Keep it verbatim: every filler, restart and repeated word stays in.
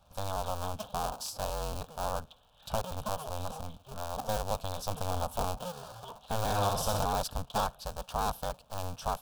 video of them class, they are typing quickly, and uh, they're looking at something on their phone, and then all of a sudden their eyes come back to the traffic, and traffic